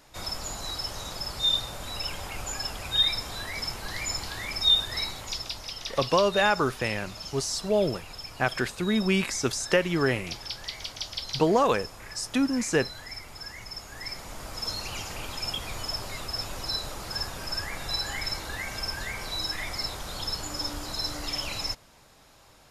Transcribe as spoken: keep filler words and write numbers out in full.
Above Aberfan was swollen after three weeks of steady rain. Below it, students at